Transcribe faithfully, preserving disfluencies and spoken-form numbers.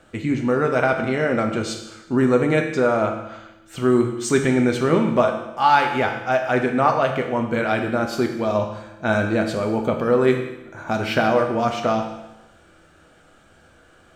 a huge murder that happened here, and I'm just reliving it uh, through sleeping in this room. But I, yeah, I, I did not like it one bit. I did not sleep well. And yeah, so I woke up early, had a shower, washed off,